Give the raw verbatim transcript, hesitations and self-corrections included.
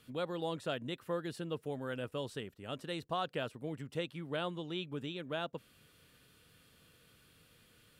Weber alongside Nick Ferguson, the former N F L safety. On today's podcast, we're going to take you around the league with Ian Rapoport.